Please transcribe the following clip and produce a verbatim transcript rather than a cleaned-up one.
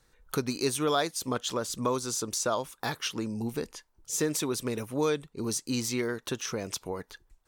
Could the Israelites, much less Moses himself, actually move it? Since it was made of wood, it was easier to transport.